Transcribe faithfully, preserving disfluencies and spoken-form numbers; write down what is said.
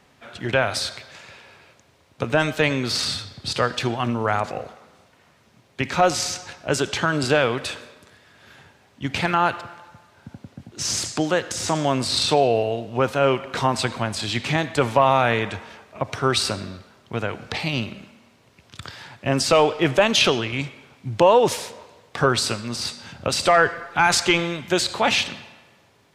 your desk. But then things start to unravel. Because, as it turns out, you cannot split someone's soul without consequences. You can't divide a person without pain. And so eventually, both persons start asking this question.